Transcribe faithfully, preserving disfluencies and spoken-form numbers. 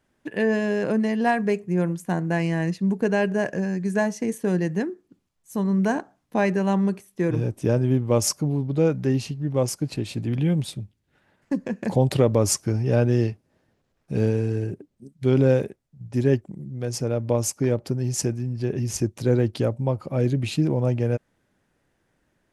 e, öneriler bekliyorum senden yani. Şimdi bu kadar da e, güzel şey söyledim. Sonunda faydalanmak istiyorum. Evet, yani bir baskı bu, bu da değişik bir baskı çeşidi, biliyor musun? Kontra baskı. Yani e, böyle direkt mesela baskı yaptığını hissedince hissettirerek yapmak ayrı bir şey. Ona genel